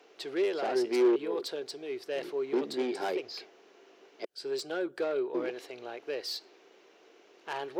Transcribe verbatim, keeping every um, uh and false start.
To realise it's your turn to move, therefore your turn to think. So there's no go or anything like this. And